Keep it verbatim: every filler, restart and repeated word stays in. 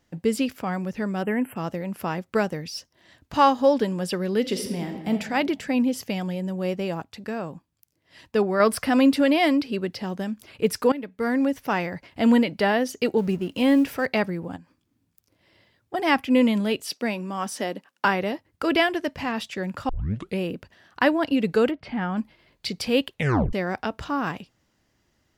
a busy farm with her mother and father and five brothers. Pa Holden was a religious man and tried to train his family in the way they ought to go. "The world's coming to an end," he would tell them. "It's going to burn with fire, and when it does, it will be the end for everyone." One afternoon in late spring, Ma said, "Ida, go down to the pasture and call Abe. I want you to go to town to take Sarah a pie."